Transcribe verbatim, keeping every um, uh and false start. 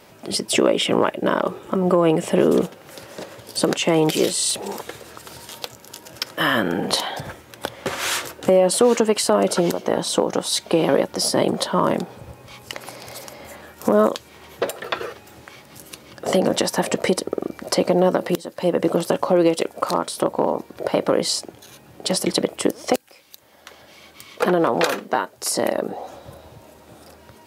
situation right now. I'm going through some changes and they are sort of exciting, but they are sort of scary at the same time. Well, I think I'll just have to pit, take another piece of paper because that corrugated cardstock or paper is just a little bit too thick, and I don't want that um,